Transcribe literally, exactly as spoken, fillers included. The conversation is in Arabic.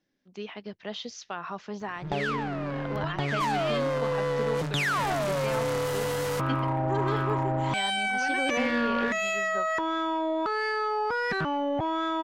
دي حاجة precious فهحافظ عليه و- وأعتني بيه وأحطله في المكان بتاعه في البيت. يعني وانا هشيله زي كمان ابني بالظبط.